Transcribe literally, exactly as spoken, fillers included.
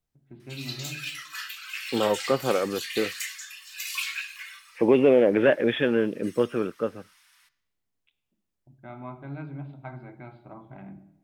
الفيلم ده. ما هو اتكسر قبل كده، في جزء من اجزاء ميشن امبوسيبل اتكسر. كان ما كان لازم يحصل حاجة زي كده الصراحة يعني.